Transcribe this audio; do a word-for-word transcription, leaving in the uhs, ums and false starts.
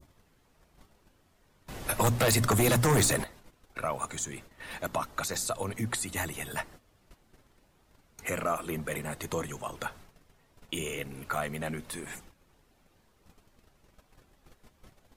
Ottaisitko vielä toisen? Rauha kysyi. Pakkasessa on yksi jäljellä. Herra Lindberg näytti torjuvalta. En kai minä nyt...